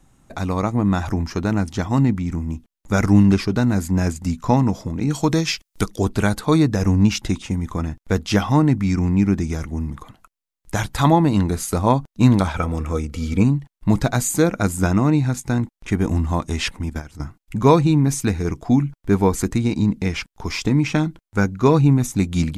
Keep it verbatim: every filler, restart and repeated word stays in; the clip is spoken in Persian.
علیرغم محروم شدن از جهان بیرونی و رونده شدن از نزدیکان و خونه خودش به قدرت‌های درونیش تکیه میکنه و جهان بیرونی رو دگرگون میکنه. در تمام این قصه ها این قهرمان‌های دیرین متأثر از زنانی هستند که به اونها عشق می‌ورزن. گاهی مثل هرکول به واسطه این عشق کشته میشن و گاهی مثل گیلگت